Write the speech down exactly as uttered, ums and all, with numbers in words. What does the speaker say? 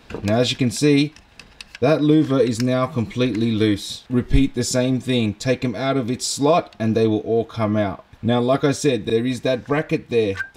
Now as you can see, that louver is now completely loose. Repeat the same thing. Take them out of its slot and they will all come out. Now like I said, there is that bracket there.